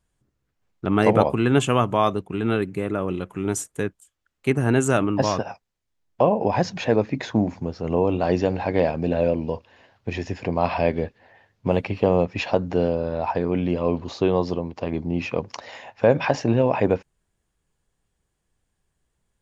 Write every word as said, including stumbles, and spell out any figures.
لما يبقى طبعا. كلنا شبه بعض، كلنا رجالة ولا كلنا ستات، كده هنزهق من حاسس بعض. اه وحاسس مش هيبقى فيه كسوف مثلا، اللي هو اللي عايز يعمل حاجة يعملها يلا، مش هتفرق معاه حاجة. ما انا كده كده مفيش حد آه، هيقول لي او يبص لي نظرة ما تعجبنيش او فاهم. حاسس ان هو هيبقى